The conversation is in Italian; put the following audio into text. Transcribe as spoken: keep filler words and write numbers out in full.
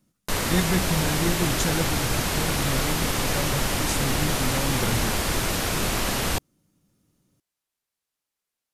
Ebbe come allievo il celebre direttore di Marine Jean-Baptiste Louis de Landrade.